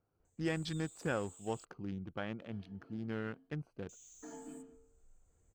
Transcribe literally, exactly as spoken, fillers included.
The engine itself was cleaned by an engine cleaner instead.